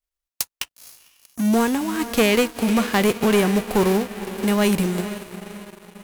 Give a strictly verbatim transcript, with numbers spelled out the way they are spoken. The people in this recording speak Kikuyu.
Mwana wa kerĩ kuma harĩ ũrĩa mũkũrũ nĩ Wairimũ.